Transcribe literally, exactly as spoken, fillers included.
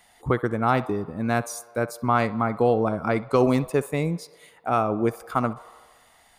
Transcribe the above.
quicker than I did. And that's that's my my goal. I, I go into things uh, with kind of